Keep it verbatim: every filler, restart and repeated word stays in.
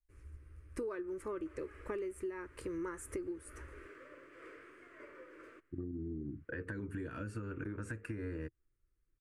tu álbum favorito, ¿cuál es la que más te gusta? Mm, está complicado eso. Lo que pasa es que